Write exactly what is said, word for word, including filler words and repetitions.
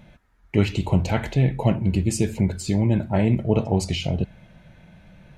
Durch die Kontakte konnten gewisse Funktionen ein- oder ausgeschaltet werden.